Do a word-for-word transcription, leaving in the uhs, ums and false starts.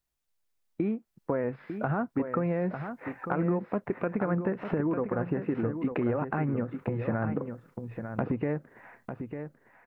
Y pues, ajá, Bitcoin es ajá, Bitcoin algo es prácti- prácticamente algo seguro, por así decirlo, seguro, y que lleva años funcionando. Años funcionando. Así que, así que